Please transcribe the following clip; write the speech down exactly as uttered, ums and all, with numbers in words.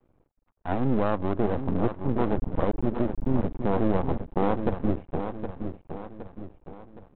Ein Jahr wurde er vom Luxemburger Zweitligisten Victoria Sport verpflichtet.